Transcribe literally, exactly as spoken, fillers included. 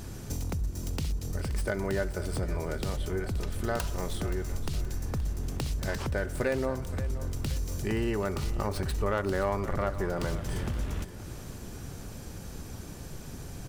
Parece que están muy altas esas nubes. Vamos a subir estos flaps, vamos a subir. Aquí está el freno. Y bueno, vamos a explorar León rápidamente.